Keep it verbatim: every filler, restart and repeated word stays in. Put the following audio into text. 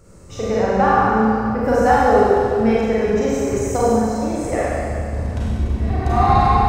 should get a van, because that will make the logistics so much easier.